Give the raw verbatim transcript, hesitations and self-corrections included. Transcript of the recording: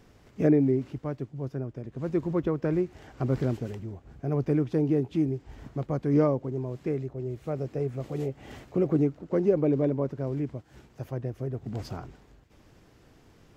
Yani ni kipato kubwa sana utalii. Kipato kubwa cha utalii ambacho kila mtu anajua. Na watalii ukichangia nchini mapato yao kwenye mahoteli, kwenye hifadhi taifa, kwenye kule kwenye kwa njia mbalimbali ambayo watakaolipa, faida faida kubwa sana.